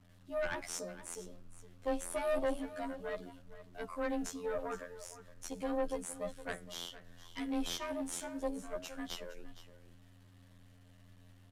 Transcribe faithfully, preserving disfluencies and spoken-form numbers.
Your Excellency, they say they have got ready, according to your orders, to go against the French, and they shouted something for treachery.